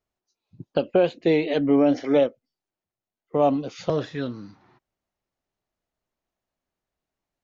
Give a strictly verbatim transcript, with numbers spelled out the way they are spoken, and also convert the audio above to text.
The first day everyone slept from exhaustion.